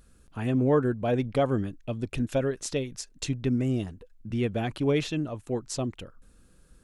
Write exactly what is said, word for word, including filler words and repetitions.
I am ordered by the government of the Confederate States to demand the evacuation of Fort Sumter.